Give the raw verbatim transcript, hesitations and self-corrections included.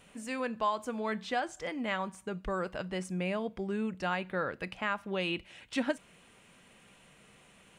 Zoo in Baltimore just announced the birth of this male blue duiker. The calf weighed just